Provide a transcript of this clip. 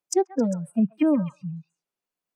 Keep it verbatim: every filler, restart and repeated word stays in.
ちょっと説教をします。